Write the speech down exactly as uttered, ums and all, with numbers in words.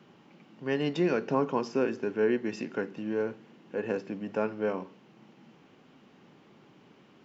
managing a Town Council is the very basic criteria and has to be done well